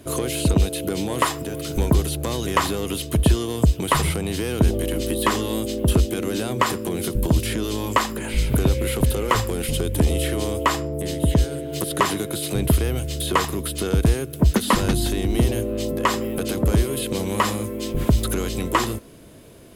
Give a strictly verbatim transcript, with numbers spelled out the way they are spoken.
Хочешь, со мной тебя можешь, детка? Мой город спал, я взял, распутил его. Мой старшой не верил, я переубедил его. Свой первый лям, я помню, как получил его. Когда пришел второй, я понял, что это ничего. Подскажи, как остановить время? Все вокруг стареет, касается имени. Я так боюсь, мама, скрывать не буду.